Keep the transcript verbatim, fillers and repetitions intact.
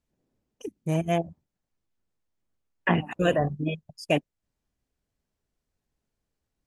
ねえ。あ、そうだね。確かに。